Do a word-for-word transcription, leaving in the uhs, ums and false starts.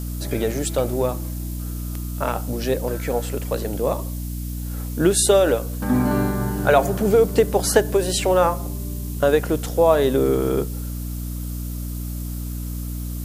parce qu'il y a juste un doigt à bouger, en l'occurrence le troisième doigt. Le sol, alors vous pouvez opter pour cette position-là, avec le trois et le,